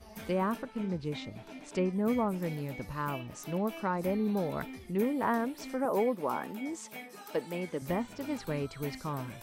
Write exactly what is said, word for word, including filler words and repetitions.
The African magician stayed no longer near the palace, nor cried any more, "New lamps for old ones," but made the best of his way to his car,